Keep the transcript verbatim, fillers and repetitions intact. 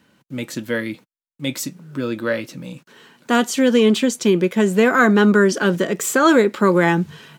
makes it very makes it really gray to me. That's really interesting because there are members of the Accelerate program